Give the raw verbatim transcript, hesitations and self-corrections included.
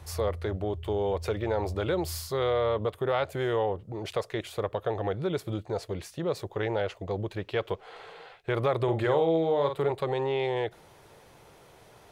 ar tai būtų atsarginiams dalims, bet kuriuo atveju šitas skaičius yra pakankamai didelis, vidutinės valstybės, Ukraina, aišku, galbūt reikėtų ir dar daugiau, turint omeny,